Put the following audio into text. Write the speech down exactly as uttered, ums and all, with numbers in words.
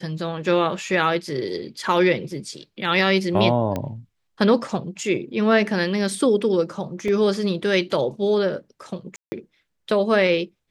程中就需要一直超越你自己，然后要一直面对很多恐惧，因为可能那个速度的恐惧，或者是你对陡坡的恐惧，都会